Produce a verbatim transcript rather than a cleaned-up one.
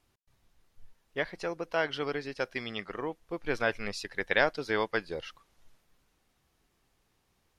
Я хотел бы также выразить от имени Группы признательность Секретариату за его поддержку.